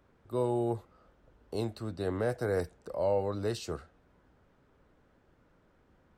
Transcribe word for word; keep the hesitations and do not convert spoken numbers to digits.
go into the matter at our leisure.